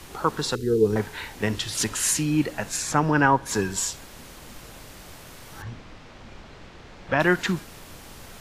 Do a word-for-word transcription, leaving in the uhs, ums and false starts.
purpose of your life than to succeed at someone else's. Right? Better to